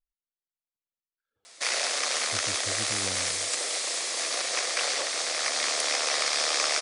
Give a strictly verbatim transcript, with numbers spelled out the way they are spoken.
저기 제주도가